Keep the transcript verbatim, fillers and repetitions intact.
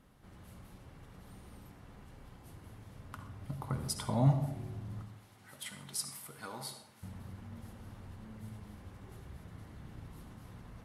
Not quite as tall. Perhaps turn into some foothills.